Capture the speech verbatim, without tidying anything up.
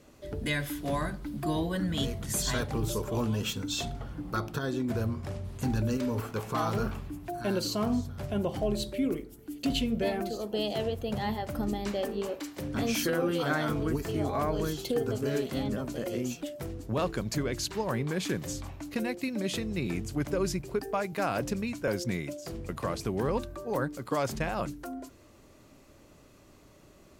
Therefore, go and make disciples of all nations, baptizing them in the name of the Father, and the Son, and the Holy Spirit, teaching them to obey everything I have commanded you. And, and surely I am with you always to the very end of the age. Welcome to Exploring Missions, connecting mission needs with those equipped by God to meet those needs, across the world or across town.